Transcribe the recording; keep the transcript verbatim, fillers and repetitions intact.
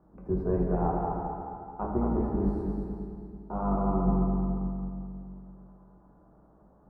to say that I think this is um,